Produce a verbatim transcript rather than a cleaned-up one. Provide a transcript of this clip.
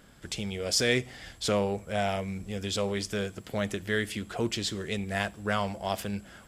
for Team U S A. So um, you know, there's always the the point that very few coaches who are in that realm often